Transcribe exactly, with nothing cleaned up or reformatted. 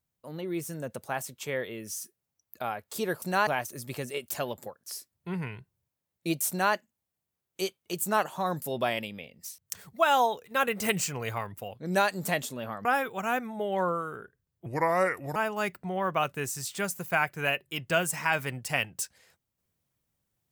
only reason that the plastic chair is uh, Keter not glass is because it teleports. Mm-hmm. It's not it it's not harmful by any means. Well, not intentionally harmful. Not intentionally harmful. What I what I'm more what I what I like more about this is just the fact that it does have intent.